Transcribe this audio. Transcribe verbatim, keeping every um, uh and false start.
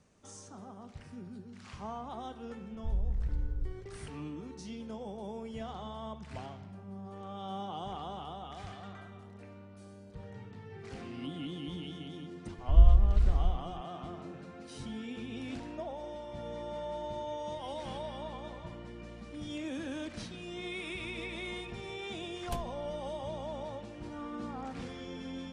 咲く春の富士の山、いただきの雪